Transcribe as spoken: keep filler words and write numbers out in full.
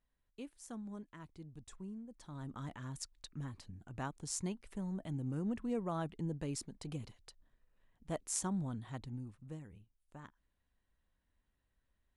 If someone acted between the time I asked Manton about the snake film and the moment we arrived in the basement to get it, that someone had to move very fast.